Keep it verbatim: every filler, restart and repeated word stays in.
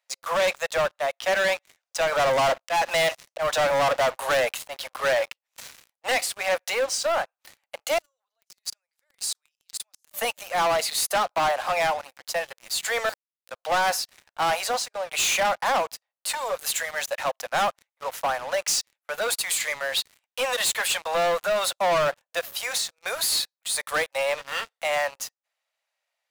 It's Greg the Dark Knight Kettering. We're talking about a lot of Batman, and we're talking a lot about Greg. Thank you, Greg. Next, we have Dale's son. And Dale would like to do something very sweet. He just wants to thank the allies who stopped by and hung out when he pretended to be a streamer. The blast. Uh, he's also going to shout out two of the streamers that helped him out. You will find links for those two streamers in the description below. Those are Diffuse Moose, which is a great name, mm-hmm. and